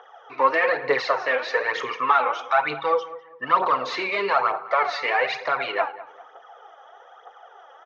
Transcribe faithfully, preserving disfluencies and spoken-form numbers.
poder deshacerse de sus malos hábitos, no consiguen adaptarse a esta vida.